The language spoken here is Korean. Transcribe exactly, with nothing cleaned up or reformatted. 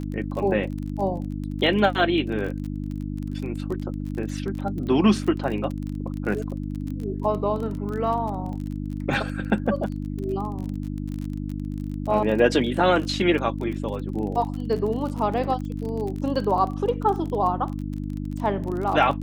건데 어. 어. 옛날이 그 무슨 솔탄, 그 술탄? 노르 술탄인가? 막 그랬을 거야. 아 나는 몰라. 몰라. 아, 아, 내가 좀 이상한 취미를 갖고 있어가지고. 아 근데 너무 잘해가지고. 근데 너 아프리카 소도 알아? 잘 몰라. 근데 아,